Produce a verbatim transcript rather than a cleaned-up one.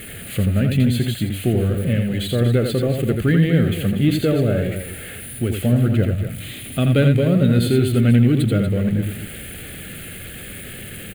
from nineteen sixty-four, and we started that set off with the premieres from East L A with Farmer John. I'm Ben Bunn, and this is The Many Moods of Ben Bunn.